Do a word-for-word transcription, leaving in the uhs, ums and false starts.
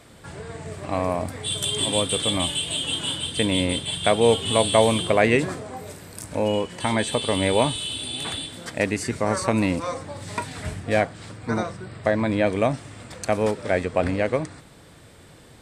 अब जतन जोंनि दाबो लकडाउन गलायै ओ थांनाय सत्र मेव एडिसि प्रशासननि याक बायमानि यागुल दाबो रायजो पालनि यागो